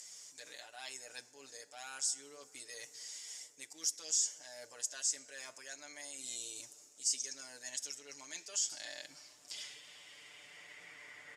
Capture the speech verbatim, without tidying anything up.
de Arai, de Red Bull, de Parts Europe y de, de Custos eh, por estar siempre apoyándome y, y siguiendo en estos duros momentos. Eh,